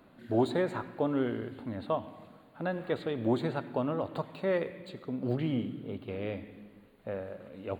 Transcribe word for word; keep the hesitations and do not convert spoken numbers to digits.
모세 사건을 통해서 하나님께서 이 모세 사건을 어떻게 지금 우리에게